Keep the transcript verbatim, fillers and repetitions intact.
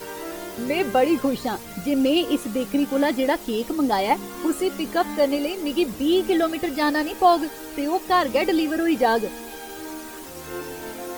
में बड़ी खुश हाँ जे में इस बेकरी कोला जेड़ा केक मंगाया उसी पिकअप करने लिए मिगी बीस किलोमीटर जाना नहीं पौग ते ओह घर गै डिलीवर होई जाग।